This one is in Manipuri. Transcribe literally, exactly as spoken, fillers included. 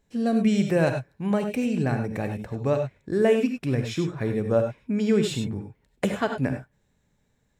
ꯂꯝꯕꯤꯗ ꯃꯥꯏꯀꯩ ꯂꯥꯟꯅ ꯒꯥꯔꯤ ꯊꯧꯕ ꯂꯥꯏꯔꯤꯛ ꯂꯥꯏꯁꯨ ꯍꯩꯔꯕ ꯃꯤꯑꯣꯏꯁꯤꯡꯕꯨ ꯑꯩꯍꯥꯛꯅ